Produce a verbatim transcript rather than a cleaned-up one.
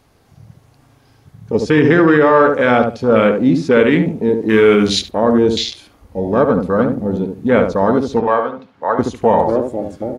So see, here we are at uh, ECETI. It is August eleventh, right? Or is it? Yeah, it's August eleventh, August twelfth.